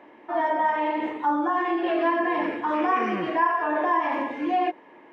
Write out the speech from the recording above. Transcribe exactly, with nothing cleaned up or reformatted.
जाता है, अल्लाह की किताब में अल्लाह की किताब पढ़ता है, ये